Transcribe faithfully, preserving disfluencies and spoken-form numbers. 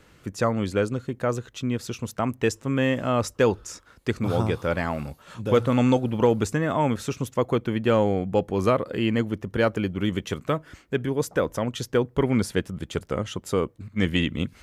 официално излезнаха и казаха, че ние всъщност там тестваме а, стелт технологията, а, реално. Да. Което е едно много добро обяснение. Ами всъщност това, което е видял Боб Лазар и неговите приятели дори вечерта, е било стелт. Само че стелт първо не светят вечерта, защото са невидими.